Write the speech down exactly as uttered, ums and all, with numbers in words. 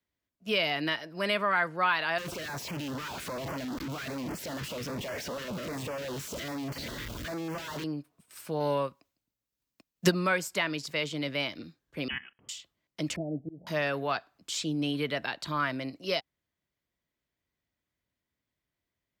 Yeah, and that whenever I write, I always get asked who do you write for when I'm writing stand-up shows or jokes or whatever stories, and I'm writing for the most damaged version of Em, pretty much, and trying to give her what she needed at that time. And yeah,